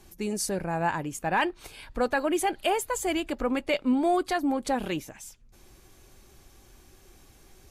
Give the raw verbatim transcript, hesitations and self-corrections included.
Tinso y Rada Aristarán protagonizan esta serie que promete muchas, muchas risas.